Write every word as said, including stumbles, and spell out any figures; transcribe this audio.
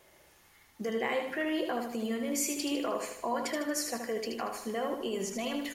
The library of the University of Ottawa's Faculty of Law is named